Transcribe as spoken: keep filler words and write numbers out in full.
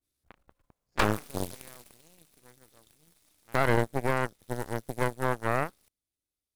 Cara, eu queria, eu queria jogar